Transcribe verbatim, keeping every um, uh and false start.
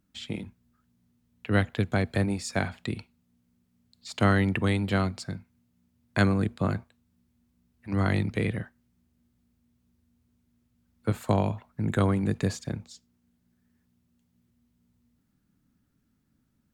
Machine, directed by Benny Safdie, starring Dwayne Johnson, Emily Blunt, and Ryan Bader. The Fall and Going the Distance.